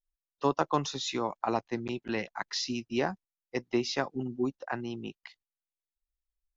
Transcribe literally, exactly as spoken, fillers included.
Tota concessió a la temible Accídia et deixa un buit anímic.